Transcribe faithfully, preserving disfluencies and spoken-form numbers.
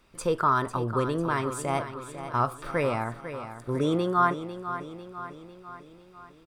Take on a winning mindset of prayer, leaning on